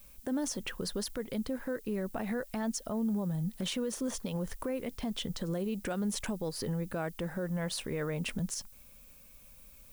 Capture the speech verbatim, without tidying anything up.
The message was whispered into her ear by her aunt's own woman as she was listening with great attention to Lady Drummond's troubles in regard to her nursery arrangements.